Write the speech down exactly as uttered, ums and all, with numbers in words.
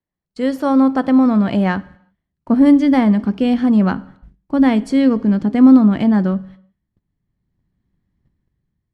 重層の建物の絵や、古墳時代の家系派には、古代中国の建物の絵など、